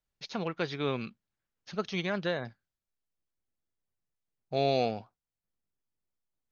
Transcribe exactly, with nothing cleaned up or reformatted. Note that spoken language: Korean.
시차 먹을까 지금 생각 중이긴 한데, 어,